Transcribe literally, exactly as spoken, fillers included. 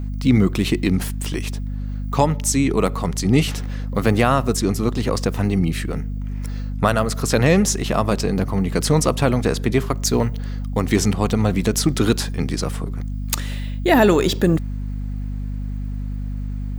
Die mögliche Impfpflicht. Kommt sie oder kommt sie nicht? Und wenn ja, wird sie uns wirklich aus der Pandemie führen? Mein Name ist Christian Helms, ich arbeite in der Kommunikationsabteilung der S P D-Fraktion und wir sind heute mal wieder zu dritt in dieser Folge. Ja, hallo, ich bin